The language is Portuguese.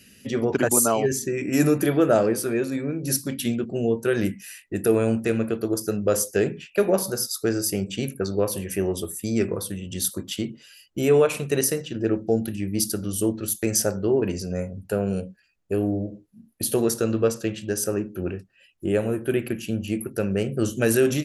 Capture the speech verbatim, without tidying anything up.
Tribunal. advocacia se- e no tribunal, isso mesmo, e um discutindo com o outro ali. Então é um tema que eu estou gostando bastante, que eu gosto dessas coisas científicas, gosto de filosofia, gosto de discutir, e eu acho interessante ler o ponto de vista dos outros pensadores, né? Então eu estou gostando bastante dessa leitura. E é uma leitura que eu te indico também, os- mas eu